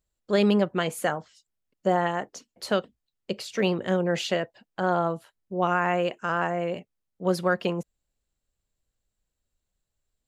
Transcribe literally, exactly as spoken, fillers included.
blaming of myself that took extreme ownership of why I was working.